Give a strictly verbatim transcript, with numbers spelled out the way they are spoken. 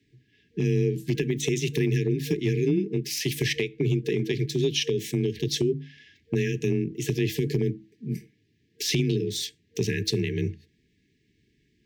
äh, Vitamin C sich drin herum verirren und sich verstecken hinter irgendwelchen Zusatzstoffen noch dazu, naja, dann ist natürlich vollkommen sinnlos, das einzunehmen.